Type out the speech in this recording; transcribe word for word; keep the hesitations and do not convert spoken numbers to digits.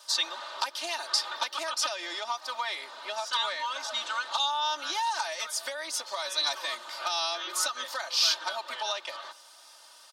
Single? I can't. I can't tell you. You'll have to wait. You'll have Sound to wait. Wise, new direction? Um, yeah, it's very surprising, I think. Um, it's something fresh. I hope people like it.